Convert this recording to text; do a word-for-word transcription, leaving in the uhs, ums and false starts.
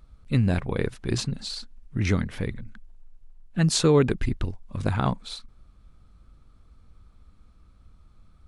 "In that way of business," rejoined Fagin. "And so are the people of the house."